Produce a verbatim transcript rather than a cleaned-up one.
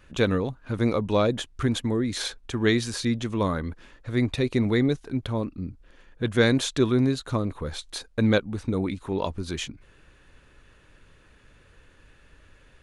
general, having obliged Prince Maurice to raise the siege of Lyme, having taken Weymouth and Taunton, advanced still in his conquests, and met with no equal opposition.